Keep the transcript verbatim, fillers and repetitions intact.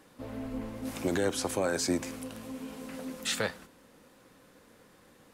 ما جايب صفاء يا سيدي. مش فاهم.